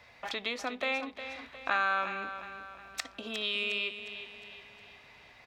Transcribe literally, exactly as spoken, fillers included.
to do something. Um, he